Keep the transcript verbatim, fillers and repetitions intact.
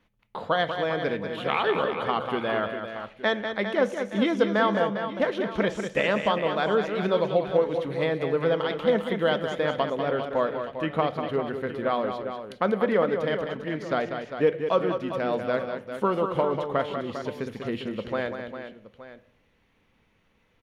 crash landed a gyrocopter there. And I guess he is a mailman. He actually put a stamp on the letters, even though the whole point was to hand deliver them. I can't figure out the stamp on the letters part. Did cost him two hundred fifty dollars. On the video on the Tampa Tribune site, they had other details that further call into question the sophistication of the plan.